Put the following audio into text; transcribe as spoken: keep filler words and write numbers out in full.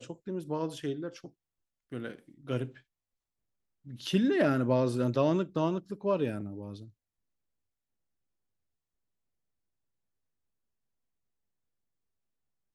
çok temiz, bazı şehirler çok böyle garip. Kirli yani bazı. Yani dağınık dağınıklık var yani bazen.